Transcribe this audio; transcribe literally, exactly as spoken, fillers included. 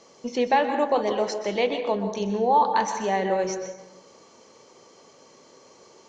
El principal grupo de los Teleri continuó hacia el oeste.